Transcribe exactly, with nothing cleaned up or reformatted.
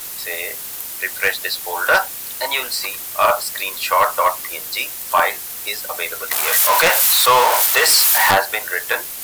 say refresh this folder, and you will see a screenshot.png file is available here. Okay, so this has been written